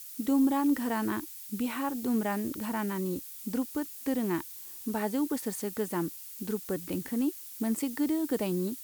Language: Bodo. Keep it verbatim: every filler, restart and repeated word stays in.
दुमरान घराना बिहार दुमरान घरानानि ध्रुपद दोरोङा बाजौ बोसोरसो गोजाम ध्रुपद देंखोनि मोनसे गोदो गोदायनि